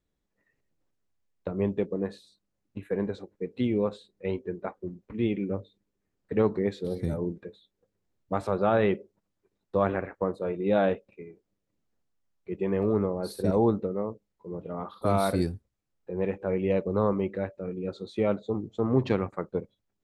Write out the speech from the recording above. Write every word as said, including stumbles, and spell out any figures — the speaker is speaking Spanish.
también te pones diferentes objetivos e intentas cumplirlos. Creo que eso es la Sí, adultez. Más allá de todas las responsabilidades que, que tiene uno al ser sí, adulto, ¿no? Como trabajar, coincido. tener estabilidad económica, estabilidad social, son, son muchos los factores.